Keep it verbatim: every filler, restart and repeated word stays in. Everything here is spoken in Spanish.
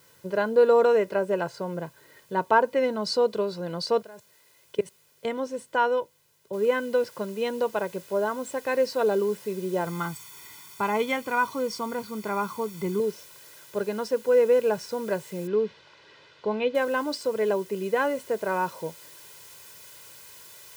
encontrando el oro detrás de la sombra. La parte de nosotros o de nosotras que hemos estado odiando, escondiendo, para que podamos sacar eso a la luz y brillar más. Para ella el trabajo de sombra es un trabajo de luz, porque no se puede ver las sombras sin luz. Con ella hablamos sobre la utilidad de este trabajo.